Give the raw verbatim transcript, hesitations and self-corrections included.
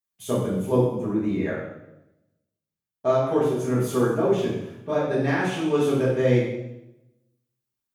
something floating through the air. Uh, of course, it's an absurd notion, but the nationalism that they